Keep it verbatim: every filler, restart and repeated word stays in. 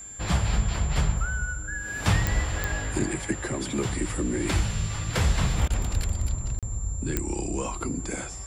And if it comes looking for me, they will welcome death.